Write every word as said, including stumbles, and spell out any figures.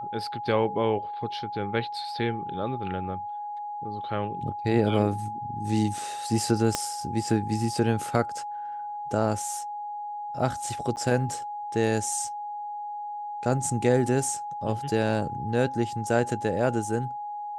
Es gibt ja auch, auch Fortschritte im Rechtssystem in anderen Ländern. Also kein, Okay, aber w- wie siehst du das, wie, so- wie siehst du den Fakt, dass achtzig Prozent des ganzen Geldes auf mhm. der nördlichen Seite der Erde sind